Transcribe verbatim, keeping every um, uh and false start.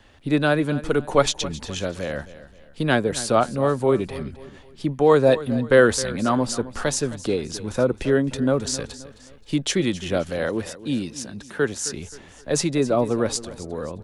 He did not even put a question to Javert. He neither sought nor avoided him. He bore that embarrassing and almost oppressive gaze without appearing to notice it. He treated Javert with ease and courtesy, as he did all the rest of the world.